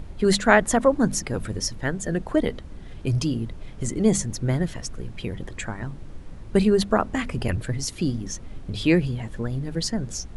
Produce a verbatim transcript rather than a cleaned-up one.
He was tried several months ago for this offense and acquitted. Indeed, his innocence manifestly appeared at the trial. But he was brought back again for his fees, and here he hath lain ever since.